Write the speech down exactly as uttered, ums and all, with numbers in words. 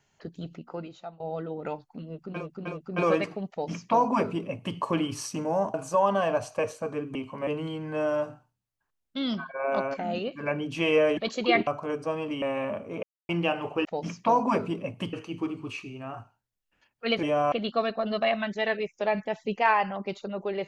tipico, diciamo loro, con, con- con- con- Allora, cosa è il, il composto? Togo è, pi- è piccolissimo, la zona è la stessa del B, come Benin, Mm, ok. eh, della Nigeria, Invece di quella- quelle zone lì, eh, e quindi hanno quel... Il composto. Togo è, pi- è piccolo tipo di cucina. Quelle Quindi, eh, che di come quando vai a mangiare al ristorante africano, che hanno quelle